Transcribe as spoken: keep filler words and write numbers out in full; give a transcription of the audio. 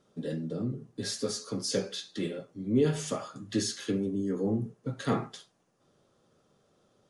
Ländern ist das Konzept der Mehrfachdiskriminierung bekannt.